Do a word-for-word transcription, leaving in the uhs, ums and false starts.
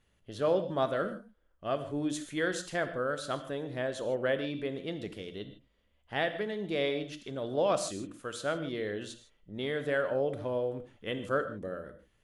His old mother, of whose fierce temper something has already been indicated, had been engaged in a lawsuit for some years near their old home in Württemberg,